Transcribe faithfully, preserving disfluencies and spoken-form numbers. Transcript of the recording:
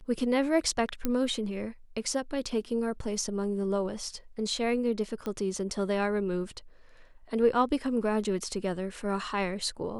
We can never expect promotion here, except by taking our place among the lowest and sharing their difficulties until they are removed, and we all become graduates together for a higher school.